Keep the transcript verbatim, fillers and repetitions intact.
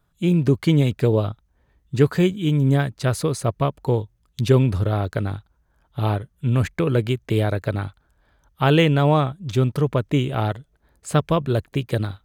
ᱤᱧ ᱫᱩᱠᱤᱧ ᱟᱹᱭᱠᱟᱹᱣᱟ ᱡᱚᱠᱷᱮᱡ ᱤᱧ ᱤᱧᱟᱹᱜ ᱪᱟᱥᱚᱜ ᱥᱟᱯᱟᱵ ᱠᱚ ᱡᱚᱝ ᱫᱷᱚᱨᱟ ᱟᱠᱟᱱᱟ ᱟᱨ ᱱᱚᱥᱴᱚᱜ ᱞᱟᱹᱜᱤᱫ ᱛᱮᱭᱟᱨ ᱟᱠᱟᱱᱟ ᱾ ᱟᱞᱮ ᱱᱟᱶᱟ ᱡᱚᱱᱛᱨᱚᱯᱟᱹᱛᱤ ᱟᱨ ᱥᱟᱯᱟᱵ ᱞᱟᱹᱠᱛᱤᱜ ᱠᱟᱱᱟ ᱾